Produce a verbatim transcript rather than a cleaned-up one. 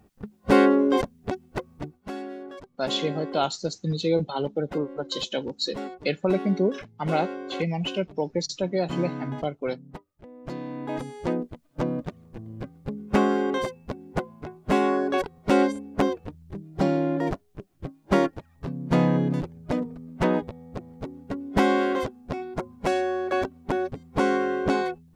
বা সে হয়তো আস্তে আস্তে নিজেকে ভালো করে তোলার চেষ্টা করছে। এর ফলে কিন্তু আমরা সেই মানুষটার প্রোগ্রেসটাকে আসলে হ্যাম্পার করে।